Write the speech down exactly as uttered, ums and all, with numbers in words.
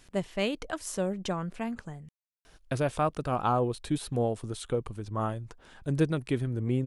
The Fate of Sir John Franklin. As I felt that our hour was too small for the scope of his mind, and did not give him the means